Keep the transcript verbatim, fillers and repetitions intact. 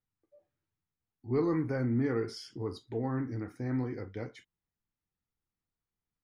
Willem van Mieris was born in a family of Dutch.